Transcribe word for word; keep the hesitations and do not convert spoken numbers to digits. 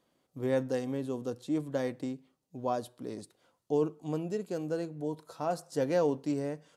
where the image of the chief deity was placed। और मंदिर के अंदर एक बहुत खास जगह होती है